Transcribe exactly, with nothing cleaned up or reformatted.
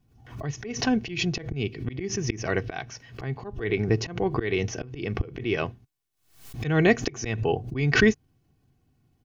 Our space-time fusion technique reduces these artifacts by incorporating the temporal gradients of the input video. In our next example, we increase